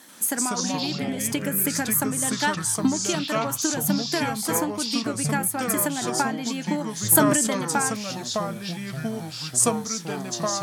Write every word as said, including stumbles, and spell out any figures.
Sarmauli domestic sikhar सम्मेलन का मुख्य अंतर्वस्तु र संयुक्त राष्ट्र संघ को दिगो विकास वार्षिक संघ नेपाल लिएको समृद्ध नेपाल